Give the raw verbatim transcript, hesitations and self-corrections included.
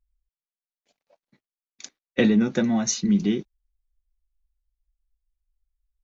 Elle est notamment assimilée